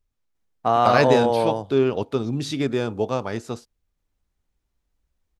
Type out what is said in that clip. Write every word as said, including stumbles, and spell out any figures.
아, 나라에 대한 어, 추억들, 어떤 음식에 대한 뭐가 맛있었어.